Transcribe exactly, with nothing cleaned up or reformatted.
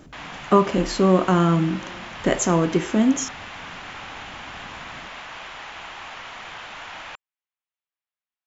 Okay, so um, that's our difference.